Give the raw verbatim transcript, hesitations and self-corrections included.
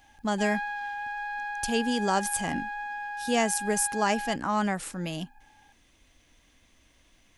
Mother, Tavy loves him. He has risked life and honor for me.